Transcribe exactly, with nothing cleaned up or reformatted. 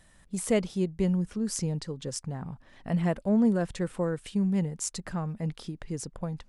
He said he had been with Lucy until just now, and had only left her for a few minutes to come and keep his appointment.